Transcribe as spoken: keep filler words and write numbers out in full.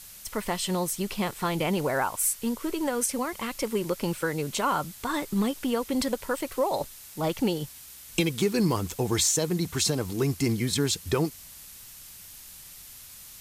Professionals you can't find anywhere else, including those who aren't actively looking for a new job, but might be open to the perfect role, like me. In a given month, over seventy percent of LinkedIn users don't